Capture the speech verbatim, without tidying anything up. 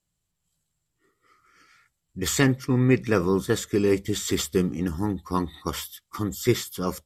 The central mid-levels escalator system in Hong Kong consists of